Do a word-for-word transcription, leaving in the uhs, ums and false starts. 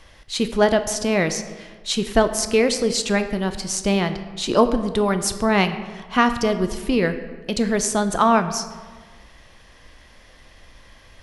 She fled upstairs. She felt scarcely strength enough to stand. She opened the door and sprang, half dead with fear, into her son's arms.